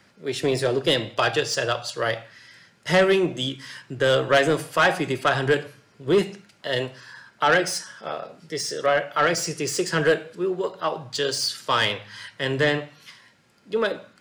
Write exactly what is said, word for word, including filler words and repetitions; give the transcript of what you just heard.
which means you're looking at budget setups, right? Pairing the, the Ryzen five fifty-five hundred with an R X, uh, this R X sixty-six hundred will work out just fine. And then you might